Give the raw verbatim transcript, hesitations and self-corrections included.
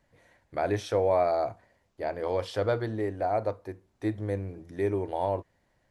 معلش هو يعني هو الشباب اللي اللي قاعدة بتدمن ليل ونهار